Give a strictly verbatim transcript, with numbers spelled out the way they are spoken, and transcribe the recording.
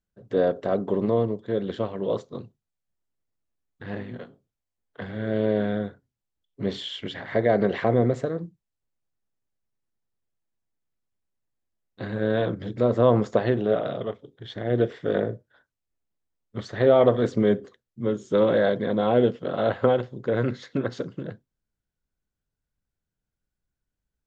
ده بتاع الجورنان وكده اللي شهره اصلا. ايوه. آه مش مش حاجة عن الحما مثلا. آه لا طبعا مستحيل اعرف، مش عارف. آه مستحيل اعرف اسمه. بس هو يعني انا عارف عارف كمان عشان